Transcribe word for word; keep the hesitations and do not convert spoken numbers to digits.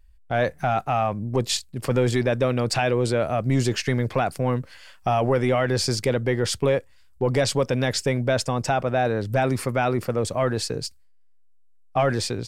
right? Uh, um, which, for those of you that don't know, Tidal is a, a music streaming platform uh, where the artists get a bigger split. Well, guess what? The next thing best on top of that is value for value for those artists. Artists.